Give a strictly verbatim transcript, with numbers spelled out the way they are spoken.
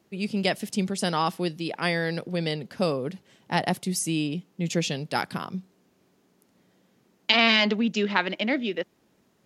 You can get fifteen percent off with the Iron Women code at F two C nutrition dot com. And we do have an interview this